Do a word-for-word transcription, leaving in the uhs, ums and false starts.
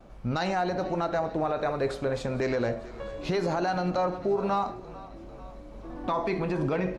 नाही आले तर पुन्हा त्या तुम्हाला त्यामध्ये एक्सप्लेनेशन दिलेलं आहे. हे झाल्यानंतर पूर्ण टॉपिक म्हणजे गणित